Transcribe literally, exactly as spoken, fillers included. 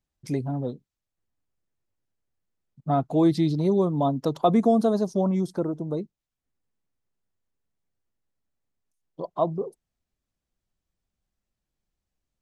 हाँ भाई। हाँ कोई चीज नहीं है वो मानता। तो अभी कौन सा वैसे फोन यूज कर रहे हो तुम भाई? तो अब